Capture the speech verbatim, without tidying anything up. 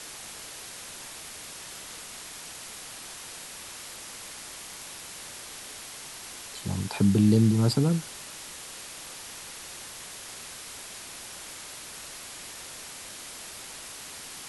يعني بتحب الليمبي مثلا؟